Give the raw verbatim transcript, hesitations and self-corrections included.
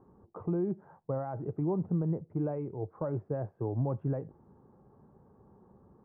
clue, whereas if we want to manipulate or process or modulate